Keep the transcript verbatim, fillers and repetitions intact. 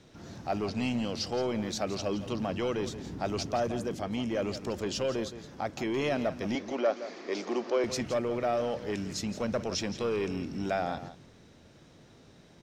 a los niños, jóvenes, a los adultos mayores, a los padres de familia, a los profesores, a que vean la película. El Grupo Éxito ha logrado el cincuenta por ciento de la